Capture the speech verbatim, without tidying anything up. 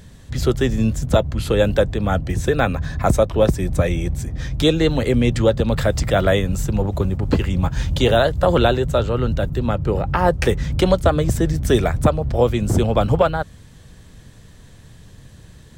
Piso tse dintsi tsa puso ya Ntate Mape senana ha sa tloa se etsaetse ke le moemedi wa Democratic Alliance mo Bokone Bophirima ke rata ho laletsa jwalo Ntate Mape hore atle ke mo tsamaise ditsela tsa mo province hobane ho bona